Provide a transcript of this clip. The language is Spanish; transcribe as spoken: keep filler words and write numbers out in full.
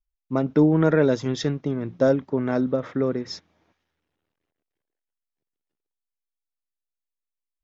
Mantuvo una relación sentimental con Alba Flores.